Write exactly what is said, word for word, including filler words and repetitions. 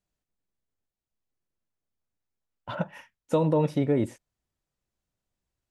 中东西可以吃。